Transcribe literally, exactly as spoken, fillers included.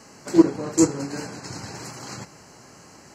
Pure quattro donne.